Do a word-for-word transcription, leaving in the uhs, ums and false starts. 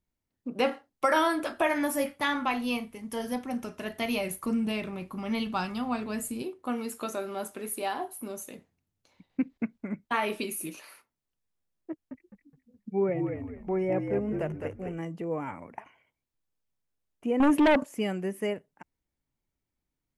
De pronto, pero no soy tan valiente, entonces de pronto trataría de esconderme como en el baño o algo así, con mis cosas más preciadas, no sé. Está difícil. Bueno, voy a preguntarte una yo ahora. Tienes la opción de ser